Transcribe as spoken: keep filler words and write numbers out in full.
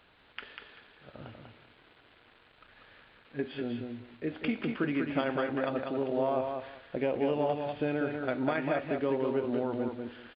Uh, it's um, it's keeping pretty good time right now. It's a little off. I got a little off the center. I might have to go a little bit more, but